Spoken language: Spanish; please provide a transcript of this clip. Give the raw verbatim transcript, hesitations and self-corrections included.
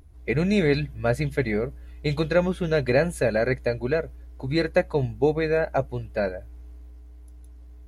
En un nivel más inferior encontramos una gran sala rectangular cubierta con bóveda apuntada.